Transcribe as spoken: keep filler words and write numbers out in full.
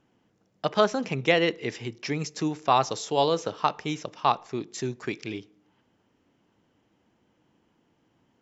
a person can get it if he drinks too fast or swallows a hard piece of hard food too quickly